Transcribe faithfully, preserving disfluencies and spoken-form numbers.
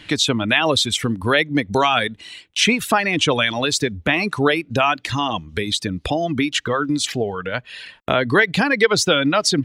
Get some analysis from Greg McBride, Chief Financial Analyst at Bankrate dot com, based in Palm Beach Gardens, Florida. Uh, Greg, kind of give us the nuts and